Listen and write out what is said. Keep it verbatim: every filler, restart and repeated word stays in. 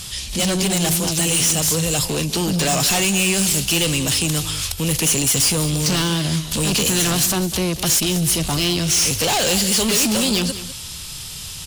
ya no tienen la fortaleza pues de la juventud. Trabajar en ellos requiere, me imagino, una especialización muy... Claro, muy hay que tener bastante paciencia con ellos. Eh, claro, es que son bebitos.